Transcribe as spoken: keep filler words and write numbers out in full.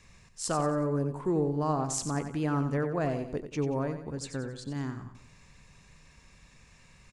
Sorrow and cruel loss might be on their way, but joy was hers now.